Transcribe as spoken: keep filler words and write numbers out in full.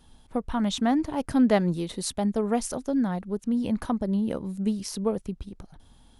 For punishment, I condemn you to spend the rest of the night with me in company of these worthy people.